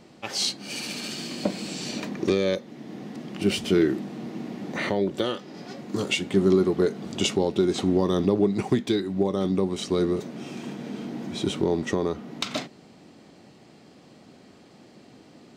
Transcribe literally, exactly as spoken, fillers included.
there, just to hold that. That should give a little bit, just while I do this with one hand. I wouldn't normally do it with one hand obviously, but it's just what I'm trying to